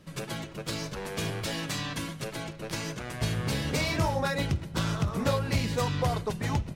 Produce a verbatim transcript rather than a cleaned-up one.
I numeri non li sopporto più,